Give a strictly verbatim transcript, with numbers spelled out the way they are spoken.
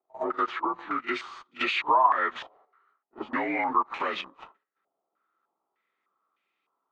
or the scripture des- describes is no longer present.